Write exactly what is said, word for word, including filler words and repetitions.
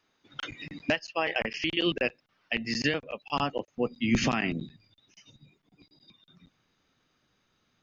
That's why I feel that I deserve a part of what you find.